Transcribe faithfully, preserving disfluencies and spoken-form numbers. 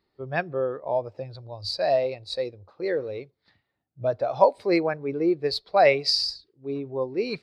remember all the things I'm going to say and say them clearly. But uh, hopefully when we leave this place, we will leave